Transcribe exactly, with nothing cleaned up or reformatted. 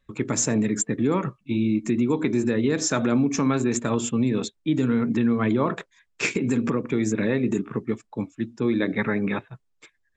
que pasa en el exterior. Y te digo que desde ayer se habla mucho más de Estados Unidos y de, de Nueva York que del propio Israel y del propio conflicto y la guerra en Gaza.